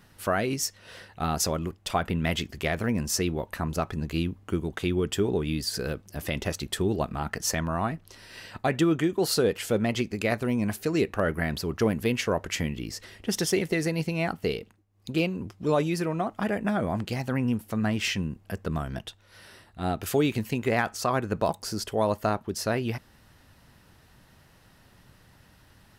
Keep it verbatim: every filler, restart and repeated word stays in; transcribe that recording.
phrase. Uh, so I look, type in Magic the Gathering and see what comes up in the Google keyword tool, or use a, a fantastic tool like Market Samurai. I do a Google search for Magic the Gathering and affiliate programs or joint venture opportunities, just to see if there's anything out there. Again, will I use it or not? I don't know. I'm gathering information at the moment. Uh, before you can think outside of the box, as Twyla Tharp would say, you